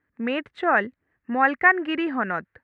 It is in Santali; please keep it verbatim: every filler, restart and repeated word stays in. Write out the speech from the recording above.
ᱢᱮᱰᱪᱚᱞ ᱢᱚᱞᱠᱟᱡᱜᱤᱨᱤ ᱦᱚᱱᱚᱛ